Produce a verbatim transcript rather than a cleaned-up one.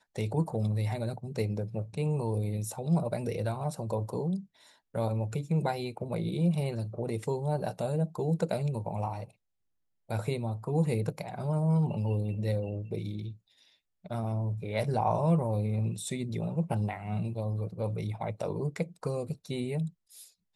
Thì cuối cùng thì hai người đó cũng tìm được một cái người sống ở bản địa đó xong cầu cứu, rồi một cái chuyến bay của Mỹ hay là của địa phương á, đã tới đó cứu tất cả những người còn lại. Và khi mà cứu thì tất cả mọi người đều bị ờ, ghẻ lở rồi suy dinh dưỡng rất là nặng, rồi, rồi, rồi bị hoại tử các cơ các chi á.